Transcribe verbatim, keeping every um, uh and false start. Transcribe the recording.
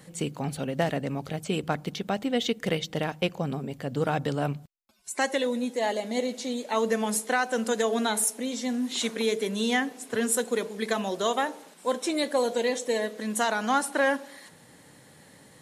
consolidarea democrației participative și creșterea economică durabilă. Statele Unite ale Americii au demonstrat întotdeauna sprijin și prietenie strânsă cu Republica Moldova. Oricine călătorește prin țara noastră